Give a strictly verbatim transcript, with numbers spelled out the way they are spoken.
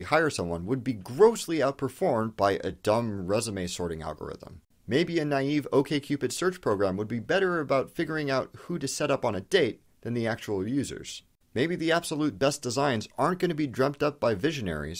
hire someone would be grossly outperformed by a dumb resume sorting algorithm. Maybe a naive OkCupid search program would be better about figuring out who to set up on a date than the actual users. Maybe the absolute best designs aren't going to be dreamt up by visionaries,